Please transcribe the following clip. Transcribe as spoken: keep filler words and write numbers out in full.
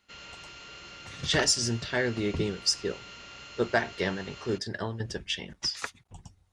Chess is entirely a game of skill, but backgammon includes an element of chance.